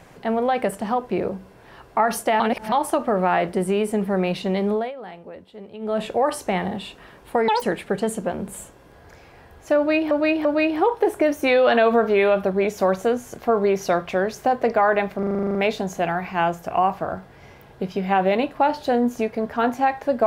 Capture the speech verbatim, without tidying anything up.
and would like us to help you. Our staff can also provide disease information in lay language, in English or Spanish, for your research participants. So we, we, we hope this gives you an overview of the resources for researchers that the GARD Information Center has to offer. If you have any questions, you can contact the GARD